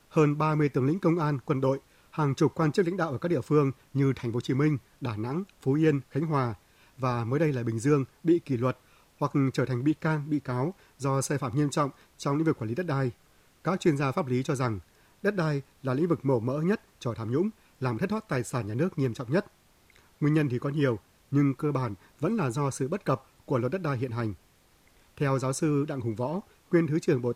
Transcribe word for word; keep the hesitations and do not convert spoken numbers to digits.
hơn ba mươi tướng lĩnh công an, quân đội, hàng chục quan chức lãnh đạo ở các địa phương như Thành phố Hồ Chí Minh, Đà Nẵng, Phú Yên, Khánh Hòa và mới đây là Bình Dương bị kỷ luật hoặc trở thành bị can, bị cáo do sai phạm nghiêm trọng trong lĩnh vực quản lý đất đai. Các chuyên gia pháp lý cho rằng đất đai là lĩnh vực màu mỡ nhất cho tham nhũng, làm thất thoát tài sản nhà nước nghiêm trọng nhất. Nguyên nhân thì có nhiều, nhưng cơ bản vẫn là do sự bất cập của luật đất đai hiện hành. Theo giáo sư Đặng Hùng Võ, nguyên Thứ trưởng Bộ